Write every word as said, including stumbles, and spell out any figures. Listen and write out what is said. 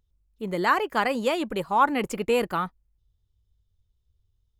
இந்த லாரிக்காரன் ஏன் இப்படி ஹாரன் அடிச்சுக்கிட்டே இருக்கான்?